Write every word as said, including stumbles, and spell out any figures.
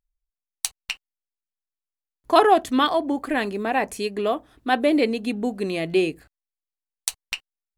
Korot ma obuk rangi maratiglo ma bende nigi bugni adek.